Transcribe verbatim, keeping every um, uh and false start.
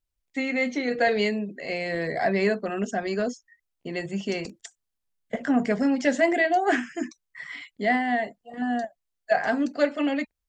Sí, de hecho yo también eh, había ido con unos amigos y les dije, es como que fue mucha sangre, ¿no? Ya, ya, a un cuerpo no le